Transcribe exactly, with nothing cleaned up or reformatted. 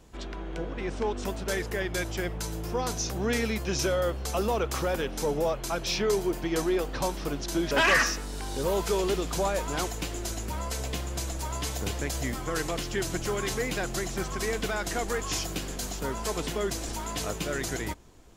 Well, what are your thoughts on today's game then, Jim? France really deserve a lot of credit for what I'm sure would be a real confidence boost. I guess they'll all go a little quiet now. So thank you very much, Jim, for joining me. That brings us to the end of our coverage. So from us both, a very good evening.